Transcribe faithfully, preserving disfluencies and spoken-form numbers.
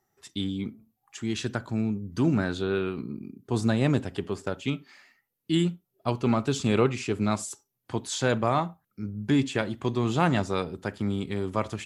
i czuję się taką dumę, że poznajemy takie postaci i automatycznie rodzi się w nas potrzeba bycia i podążania za takimi wartościami.